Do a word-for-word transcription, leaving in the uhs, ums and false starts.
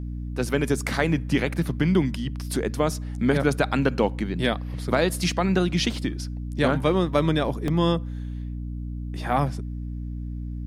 dass wenn es jetzt keine direkte Verbindung gibt zu etwas, möchte, ja. dass der Underdog gewinnt. Ja, weil es die spannendere Geschichte ist. Ja, ja? Weil, man, weil man ja auch immer, ja,